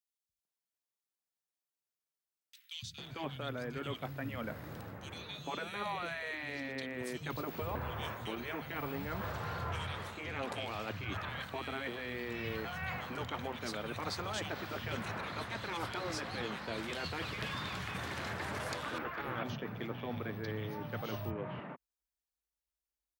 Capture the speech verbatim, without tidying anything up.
Tosa, la de Lolo Castañola. Por el lado de Chaparro dos, volvió Herningham. Y gran jugada aquí, otra vez de Lucas Monteverde. Para salvar esta situación, lo que ha trabajado en defensa y en ataque, son antes que los hombres de Chaparro dos.